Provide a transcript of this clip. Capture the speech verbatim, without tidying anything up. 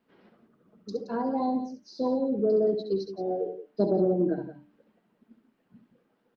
The island's sole village is called Tabarunga.